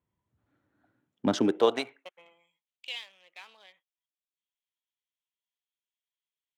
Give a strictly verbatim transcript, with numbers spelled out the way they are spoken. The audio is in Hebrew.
משהו מתודי? אה, כן, לגמרי.